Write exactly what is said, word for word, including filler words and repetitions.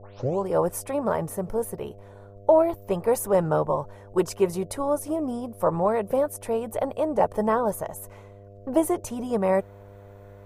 Folio with streamlined simplicity, or Thinkorswim Mobile, which gives you tools you need for more advanced trades and in-depth analysis. Visit T D Ameritrade.